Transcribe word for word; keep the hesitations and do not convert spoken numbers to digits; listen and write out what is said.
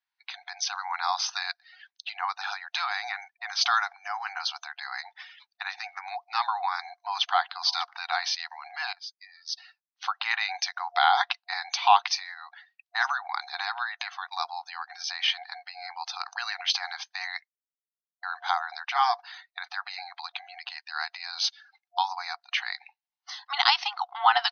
convince everyone else that you know what the hell you're doing. And in a startup, no one knows what they're doing. And I think the mo- number one most practical step that I see everyone miss is forgetting to go back and talk to everyone at every different level of the organization and being able to really understand if they are empowered in their job and if they're being able to communicate their ideas all the way up the train. I mean, I think one of the